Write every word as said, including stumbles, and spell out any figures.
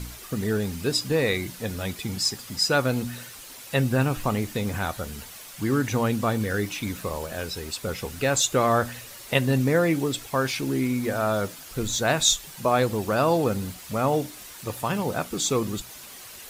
premiering this day in nineteen sixty-seven, and then a funny thing happened. We were joined by Mary Chieffo as a special guest star, and then Mary was partially uh, possessed by Laurel, and, well, the final episode was